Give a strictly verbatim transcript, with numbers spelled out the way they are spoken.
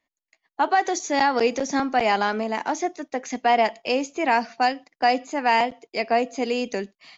Vabadussõja võidusamba jalamile asetatakse pärjad Eesti rahvalt, Kaitseväelt ja Kaitseliidult.